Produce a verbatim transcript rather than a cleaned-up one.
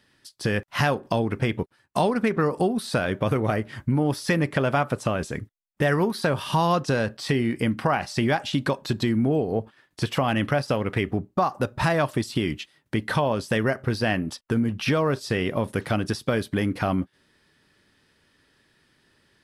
to help older people. Older people are also, by the way, more cynical of advertising. They're also harder to impress. So you actually got to do more to try and impress older people. But the payoff is huge because they represent the majority of the kind of disposable income.